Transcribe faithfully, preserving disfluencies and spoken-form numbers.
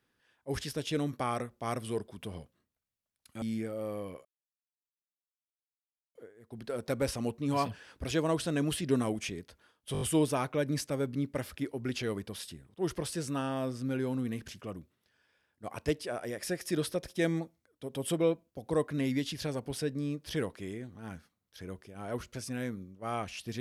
A už ti stačí jenom pár, pár vzorků toho. I, uh, jakoby tebe samotného, a, protože ona už se nemusí donaučit, co jsou základní stavební prvky obličejovitosti. To už prostě zná z milionu jiných příkladů. No a teď, jak se chci dostat k těm, to, to co byl pokrok největší třeba za poslední tři roky, ne, tři roky, já už přesně nevím, dva, čtyři,